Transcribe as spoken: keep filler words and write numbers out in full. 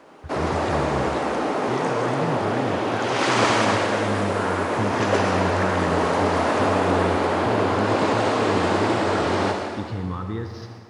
Became obvious